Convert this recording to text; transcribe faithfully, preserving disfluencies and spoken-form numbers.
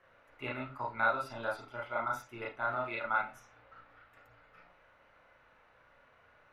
tienen cognados en las otras ramas tibetano-birmanas.